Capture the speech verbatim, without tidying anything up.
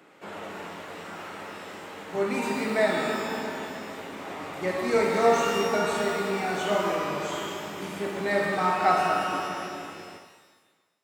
Πολύ θλιμμένο, γιατί ο γιος του ήταν σεληνιαζόμενος, είχε πνεύμα ακάθαρτο.